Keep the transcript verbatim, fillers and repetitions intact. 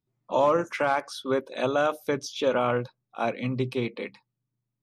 All tracks with Ella Fitzgerald are indicated.